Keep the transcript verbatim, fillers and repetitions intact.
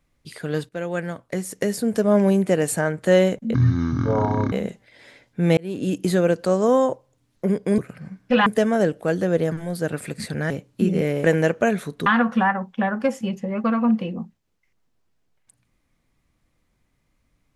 Híjoles, pero bueno, es, es un tema muy interesante, eh, Mary, y, y sobre todo un, un- un tema del cual deberíamos de reflexionar y Sí, de aprender para el futuro. claro, claro, claro que sí, estoy de acuerdo contigo.